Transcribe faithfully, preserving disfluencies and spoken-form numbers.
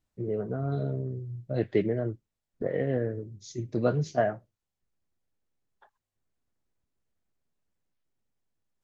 nhưng mà nó có thể tìm đến anh để xin tư vấn sao.